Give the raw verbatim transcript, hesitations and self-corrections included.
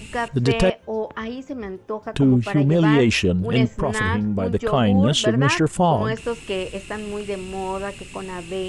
café o ahí se me antoja como para humiliation llevar un in profiting by the kindness of Mister Fogg. Como estos que están muy de moda, que con avena